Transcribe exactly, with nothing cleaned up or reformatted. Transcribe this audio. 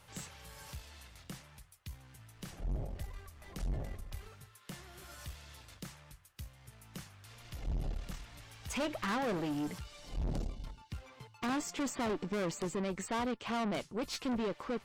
Take our lead. Astrocyte Verse is an exotic helmet which can be equipped